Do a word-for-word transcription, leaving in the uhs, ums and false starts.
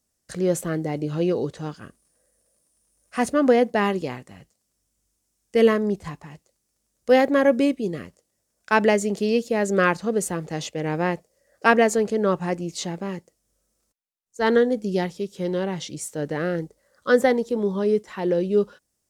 یا صندلی های اتاقم. حتما باید برگردد. دلم می تپد. باید مرا ببیند. قبل از اینکه یکی از مردها به سمتش برود، قبل از آنکه ناپدید شود. زنان دیگر که کنارش ایستاده‌اند، آن زنی که موهای طلایی و